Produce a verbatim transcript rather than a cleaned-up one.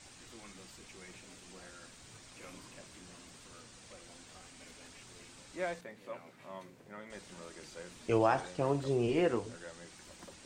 Is it one of those situations where Jones kept him running for quite a long time, but eventually... Yeah, I think so. Um, you know, he made some really good saves. Eu acho que é um dinheiro